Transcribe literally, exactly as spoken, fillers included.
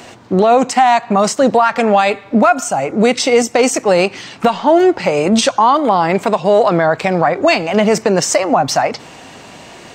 low-tech, mostly black and white website, which is basically the homepage online for the whole American right wing. And it has been the same website